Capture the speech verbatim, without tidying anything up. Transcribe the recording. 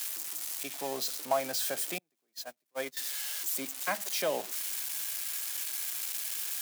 equals minus fifteen degrees centigrade. The actual